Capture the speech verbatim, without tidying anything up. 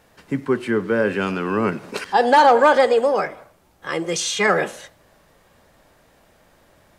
He put your badge on the run. I'm not a runt anymore. I'm the sheriff.